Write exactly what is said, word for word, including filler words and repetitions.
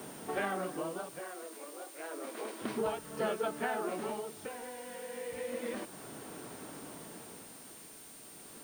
Parable, a parable, a parable. What does a parable say?